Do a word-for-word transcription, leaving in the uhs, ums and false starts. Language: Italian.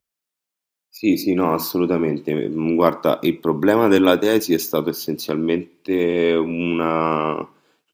Sì, sì, no, assolutamente. Mm, Guarda, il problema della tesi è stato essenzialmente una